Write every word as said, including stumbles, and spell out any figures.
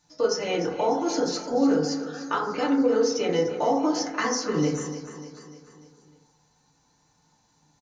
Poseen ojos oscuros, aunque algunos tienen ojos azules.